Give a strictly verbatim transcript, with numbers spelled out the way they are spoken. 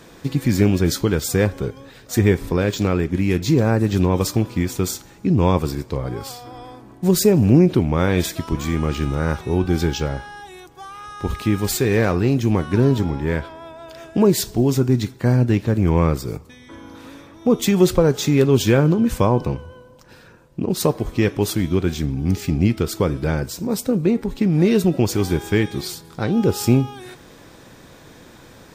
e que fizemos a escolha certa se reflete na alegria diária de novas conquistas e novas vitórias. Você é muito mais que podia imaginar ou desejar, porque você é, além de uma grande mulher, uma esposa dedicada e carinhosa. Motivos para te elogiar não me faltam, não só porque é possuidora de infinitas qualidades, mas também porque, mesmo com seus defeitos, ainda assim